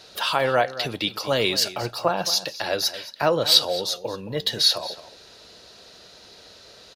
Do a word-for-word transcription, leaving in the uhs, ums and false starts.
Higher activity clays are classed as alisol or nittisol.